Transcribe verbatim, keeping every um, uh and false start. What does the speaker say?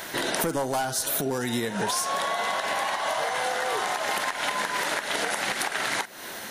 for the last four years.